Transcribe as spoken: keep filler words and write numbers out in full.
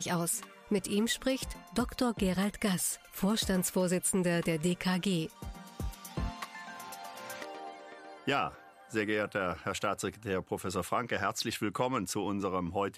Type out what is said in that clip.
aus. Mit ihm spricht Doktor Gerald Gass, Vorstandsvorsitzender der D K G. Ja, sehr geehrter Herr Staatssekretär Professor Franke, herzlich willkommen zu unserem heutigen